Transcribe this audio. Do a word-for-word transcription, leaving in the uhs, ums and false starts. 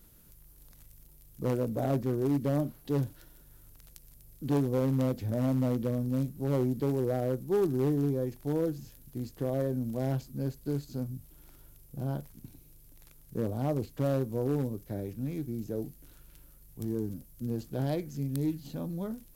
But a battery don't uh, do very much harm, I don't think. Well, you do a lot of good, really, I suppose. Destroy and blast this and that. They'll have a stray bull occasionally if he's out with his nags he needs somewhere.